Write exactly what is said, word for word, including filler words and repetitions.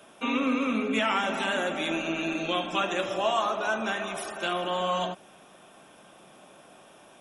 بعذاب وقد خاب من افترى